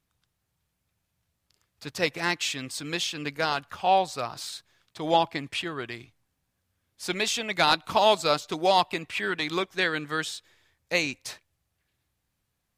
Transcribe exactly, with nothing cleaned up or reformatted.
to take action. Submission to God calls us to walk in purity. Submission to God calls us to walk in purity. Look there in verse eight.